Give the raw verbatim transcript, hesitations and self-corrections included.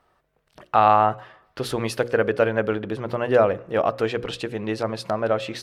A to jsou místa, které by tady nebyly, kdyby jsme to nedělali. Jo, a to, že prostě v Indii zaměstnáme dalších